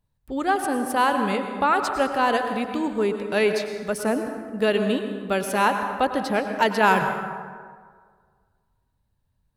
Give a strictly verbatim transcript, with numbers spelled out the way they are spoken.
पूरा संसारमे पाँच प्रकारक ऋतु होइत अछि वसन्त, गर्मी, बरसात, पतझड़ आ जाड़।